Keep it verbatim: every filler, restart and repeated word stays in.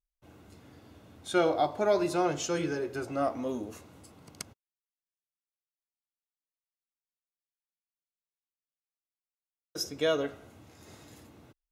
So I'll put all these on and show you that it does not move. This together.